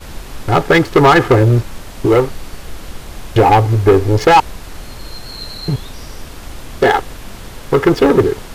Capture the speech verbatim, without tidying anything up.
Not thanks to my friends who have jobs and business out. Yeah, we're conservative.